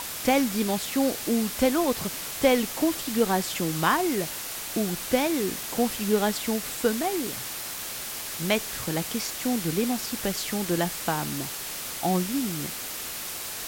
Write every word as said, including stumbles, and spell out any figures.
telle dimension ou telle autre, telle configuration mâle ou telle configuration femelle. Mettre la question de l'émancipation de la femme en ligne